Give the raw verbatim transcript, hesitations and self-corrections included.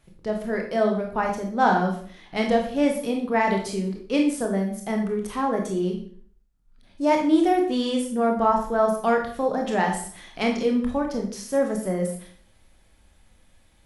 of her ill-requited love, and of his ingratitude, insolence, and brutality. Yet neither these nor Bothwell's artful address and important services